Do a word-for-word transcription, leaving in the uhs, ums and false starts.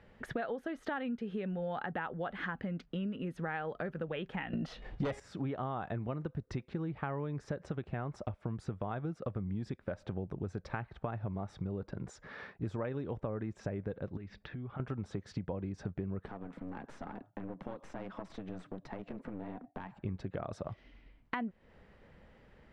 We're also starting to hear more about what happened in Israel over the weekend. Yes, we are. And one of the particularly harrowing sets of accounts are from survivors of a music festival that was attacked by Hamas militants. Israeli authorities say that at least two hundred sixty bodies have been recovered from that site, and reports say hostages were taken from there back into Gaza. And